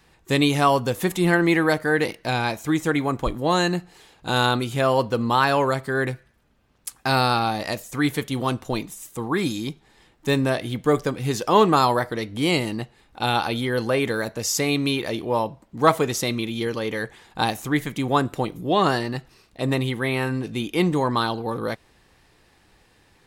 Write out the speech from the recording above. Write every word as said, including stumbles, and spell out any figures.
Then he held the fifteen hundred meter record at uh, three thirty-one point one. Um, he held the mile record uh, at three fifty-one point three. Then the, he broke the, his own mile record again uh, a year later at the same meet, uh, well, roughly the same meet a year later uh, at three fifty-one point one. And then he ran the indoor mile world record.